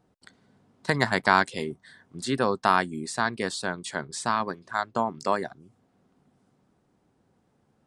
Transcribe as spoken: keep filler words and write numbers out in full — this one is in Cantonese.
聽日係假期，唔知道大嶼山嘅上長沙泳灘多唔多人？